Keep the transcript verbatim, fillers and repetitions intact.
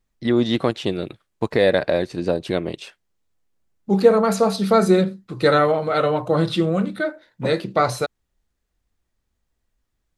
E o de contínua? Porque era, era utilizado antigamente. Porque era mais fácil de fazer, porque era uma, era uma corrente única, né, que passa